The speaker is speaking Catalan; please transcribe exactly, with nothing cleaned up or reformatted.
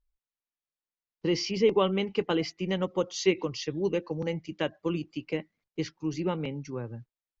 Precisa igualment que Palestina no pot ser concebuda com una entitat política exclusivament jueva.